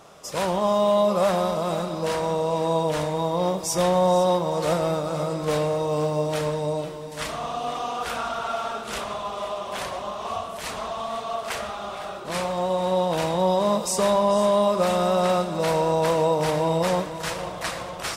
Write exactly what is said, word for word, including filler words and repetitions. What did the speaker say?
صلى الله صلى الله صلى الله